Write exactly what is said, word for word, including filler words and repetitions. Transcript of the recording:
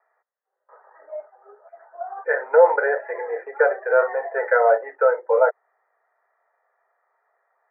El nombre significa literalmente caballito en polaco.